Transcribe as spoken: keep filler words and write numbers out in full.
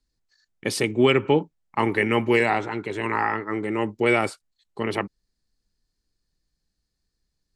ese cuerpo, aunque no puedas, aunque sea una, aunque no puedas con esa